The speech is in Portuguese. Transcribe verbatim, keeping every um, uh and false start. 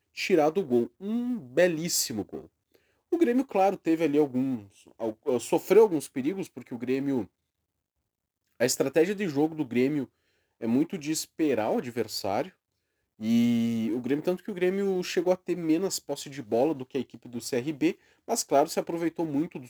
tirado o gol. Um belíssimo gol. O Grêmio, claro, teve ali alguns... sofreu alguns perigos, porque o Grêmio... A estratégia de jogo do Grêmio é muito de esperar o adversário. E o Grêmio, tanto que o Grêmio chegou a ter menos posse de bola do que a equipe do C R B, mas claro, se aproveitou muito do,